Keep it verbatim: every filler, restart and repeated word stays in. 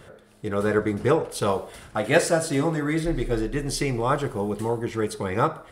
you know, that are being built. So I guess that's the only reason, because it didn't seem logical with mortgage rates going up